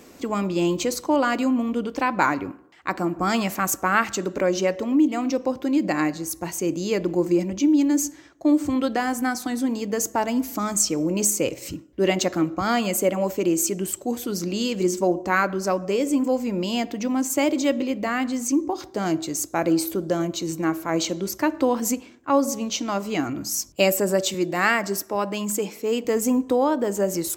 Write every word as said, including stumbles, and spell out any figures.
entre o ambiente escolar e o mundo do trabalho. A campanha faz parte do projeto Um Milhão de Oportunidades, parceria do Governo de Minas com o Fundo das Nações Unidas para a Infância, o Unicef. Durante a campanha, serão oferecidos cursos livres voltados ao desenvolvimento de uma série de habilidades importantes para estudantes na faixa dos catorze aos vinte e nove anos. Essas atividades podem ser feitas em todas as escolas,